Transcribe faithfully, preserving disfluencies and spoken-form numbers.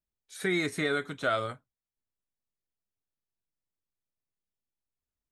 Sí, sí, lo he escuchado.